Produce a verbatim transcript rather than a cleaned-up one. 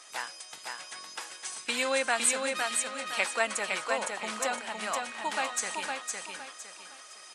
비오에이 방송은 객관적이고 공정하며 포괄적인